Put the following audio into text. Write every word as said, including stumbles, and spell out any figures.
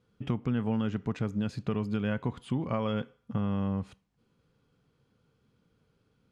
Je to úplne voľné, že počas dňa si to rozdelia ako chcú, ale uh, v